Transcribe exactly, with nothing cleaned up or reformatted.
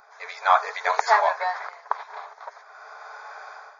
If he's not, if he don't just walk in.